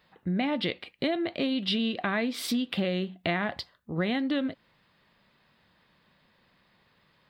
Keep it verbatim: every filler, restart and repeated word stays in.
Magick, M A G I C K, at random